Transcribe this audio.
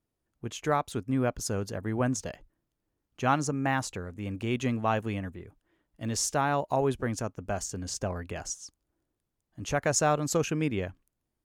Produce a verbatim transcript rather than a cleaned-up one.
which drops with new episodes every Wednesday. John is a master of the engaging, lively interview, and his style always brings out the best in his stellar guests. And check us out on social media